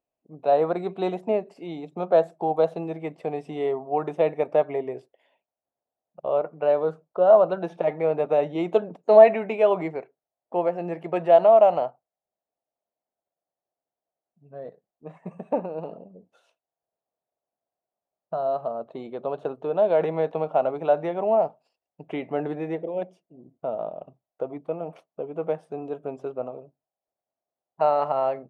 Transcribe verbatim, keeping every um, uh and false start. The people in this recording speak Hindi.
ड्राइवर की प्लेलिस्ट नहीं अच्छी, इसमें पैस को पैसेंजर की अच्छी होनी चाहिए, वो डिसाइड करता है प्लेलिस्ट। और ड्राइवर का मतलब डिस्ट्रैक्ट नहीं हो जाता है। यही तो तुम्हारी ड्यूटी क्या होगी फिर, को पैसेंजर की बस जाना और आना। नहीं हाँ हाँ ठीक है, तो मैं चलते हुए ना गाड़ी में तुम्हें खाना भी खिला दिया करूंगा, ट्रीटमेंट भी दे दिया करूंगा अच्छी। हाँ तभी तो ना, तभी तो पैसेंजर प्रिंसेस बनोगे। हाँ हाँ